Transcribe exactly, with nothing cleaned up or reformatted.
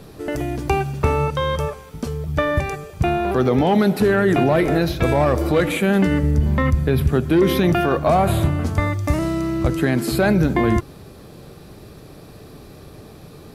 For the momentary lightness of our affliction is producing for us a transcendently